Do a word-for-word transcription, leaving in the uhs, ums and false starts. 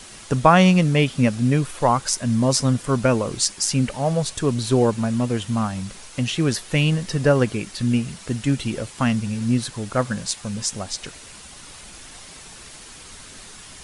The buying and making of the new frocks and muslin furbelows seemed almost to absorb my mother's mind, and she was fain to delegate to me the duty of finding a musical governess for Miss Lester.